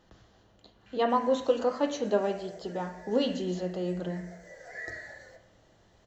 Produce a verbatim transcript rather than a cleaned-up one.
Я могу сколько хочу доводить тебя, выйди из этой игры.